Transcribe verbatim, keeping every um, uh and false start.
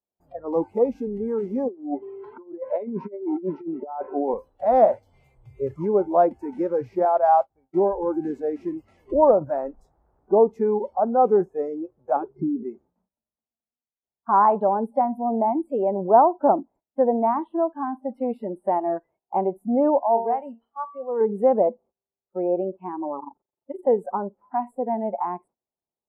and a location near you, go to N J Legion dot org. And if you would like to give a shout out to your organization or event, go to another thing dot T V. Hi, Dawn Stenzel-Menti, and welcome to the National Constitution Center and its new, already popular exhibit, Creating Camelot. This is unprecedented access